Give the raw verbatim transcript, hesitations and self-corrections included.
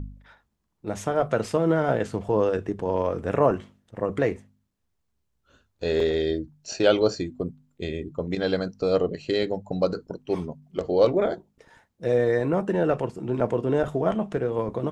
La saga Persona es un juego de tipo de rol, roleplay. Eh, sí, algo así. Con- eh, combina elementos de R P G con combates por turno. ¿Lo has jugado alguna vez? Eh, no he tenido la, opor- la oportunidad de jugarlos, pero conozco